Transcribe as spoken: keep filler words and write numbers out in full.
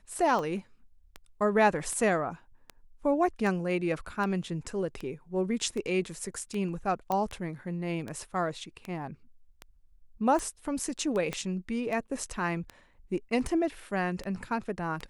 Sally, or rather Sarah, for what young lady of common gentility will reach the age of sixteen without altering her name as far as she can, must from situation be at this time the intimate friend and confidant